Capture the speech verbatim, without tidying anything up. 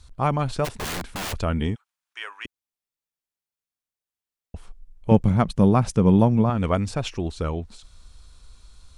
I myself named for what I knew be a re- or perhaps the last of a long line of ancestral selves.